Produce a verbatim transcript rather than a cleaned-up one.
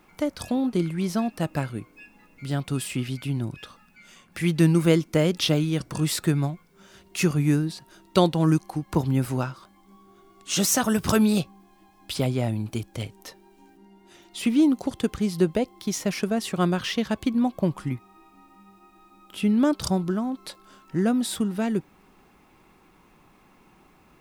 tête ronde et luisante apparut, bientôt suivie d'une autre. Puis de nouvelles têtes jaillirent brusquement, curieuses, tendant le cou pour mieux voir. « Je sors le premier !» piailla une des têtes. Suivit une courte prise de bec qui s'acheva sur un marché rapidement conclu. D'une main tremblante, l'homme souleva le